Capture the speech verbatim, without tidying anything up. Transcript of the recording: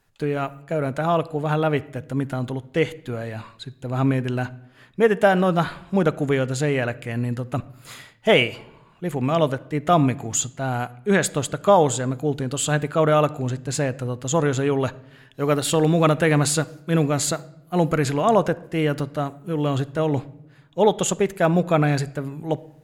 Ja käydään tähän alkuun vähän lävitse, että mitä on tullut tehtyä ja sitten vähän mietitään, mietitään noita muita kuvioita sen jälkeen. Niin tota, hei, Lifu, me aloitettiin tammikuussa tämä yhdestoista kausi ja me kuultiin tuossa heti kauden alkuun sitten se, että tota Sorjosen Julle, joka tässä on ollut mukana tekemässä minun kanssa alun perin silloin aloitettiin ja tota, Julle on sitten ollut, ollut tuossa pitkään mukana ja sitten lop,